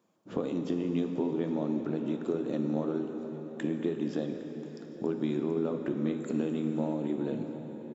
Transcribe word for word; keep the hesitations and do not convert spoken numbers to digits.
For instance, a new program on pedagogical and moral curricular design will be rolled out to make learning more relevant.